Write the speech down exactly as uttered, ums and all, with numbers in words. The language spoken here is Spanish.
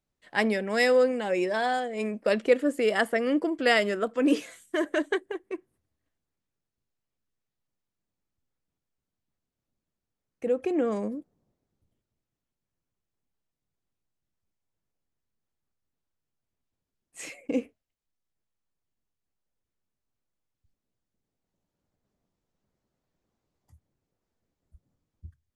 Año Nuevo, en Navidad, en cualquier festividad, hasta en un cumpleaños lo ponía. Creo que no.